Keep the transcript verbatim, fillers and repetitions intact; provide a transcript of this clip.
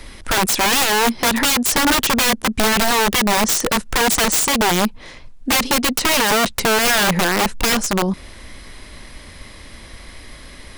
Prince Ray had heard so much about the beauty and goodness of Princess Sydney that he determined to marry her if possible.